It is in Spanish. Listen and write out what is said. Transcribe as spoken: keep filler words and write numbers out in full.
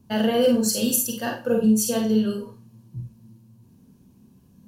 La Red Museística Provincial de Lugo.